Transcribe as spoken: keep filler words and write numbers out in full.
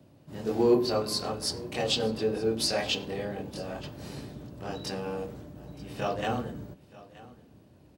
and the whoops. I was I was catching him through the hoop section there, and uh, but uh, he fell down and.